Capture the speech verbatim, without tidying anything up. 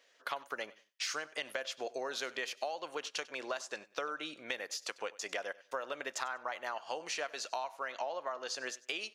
comforting shrimp and vegetable orzo dish, all of which took me less than thirty minutes to put together. For a limited time right now, Home Chef is offering all of our listeners eight